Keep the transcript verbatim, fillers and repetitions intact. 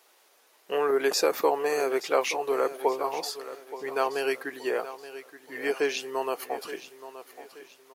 On le laissa former avec l'argent de la province une armée régulière, huit régiments d'infanterie.